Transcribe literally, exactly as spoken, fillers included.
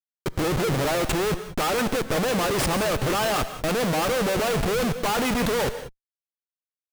ક્રોધે ભરાયો છું કારણ કે તમે મારી સામે અથડાયા અને મારો મોબાઈલ ફોન પાડી દીધો.